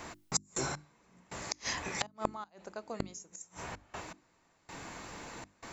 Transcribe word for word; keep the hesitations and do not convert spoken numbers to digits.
mma это какой месяц